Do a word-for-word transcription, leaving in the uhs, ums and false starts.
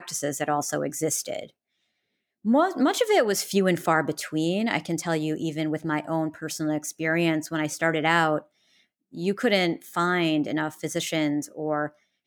practices that also existed. Most, much of it was few and far between. I can tell you, even with my own personal experience, when I started out, you couldn't find enough physicians or